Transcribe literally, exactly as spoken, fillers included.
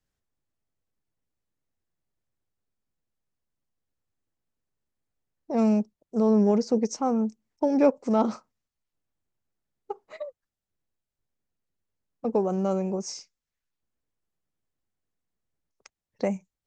그냥 너는 머릿속이 참 텅비었구나 하고 만나는 거지. 그래.